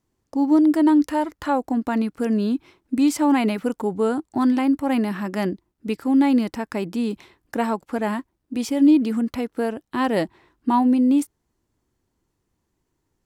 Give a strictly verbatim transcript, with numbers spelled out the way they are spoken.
गुबुन गोनांथार थाव कम्पानिफोरनि बिसावरायनायफोरखौबो अनलाइन फरायनो हागोन, बेखौ नायनो थाखाय दि ग्राहकफोरा बिसोरनि दिहुनथायफोर आरो मावमिननि